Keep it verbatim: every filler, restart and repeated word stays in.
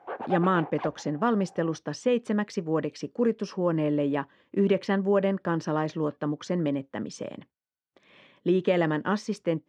ja maanpetoksen valmistelusta seitsemäksi vuodeksi kuritushuoneelle ja yhdeksän vuoden kansalaisluottamuksen menettämiseen. Liike-elämän assistentti